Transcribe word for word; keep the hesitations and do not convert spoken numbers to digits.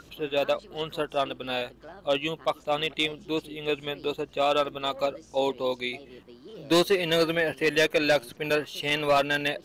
सबसे ज़्यादा उनसठ रन बनाए और यूं पाकिस्तानी टीम दूसरी इनिंग्स में दो सौ चार रन बनाकर आउट हो गई। दूसरी इनिंग्स में ऑस्ट्रेलिया के लेग स्पिनर शेन वार्नर ने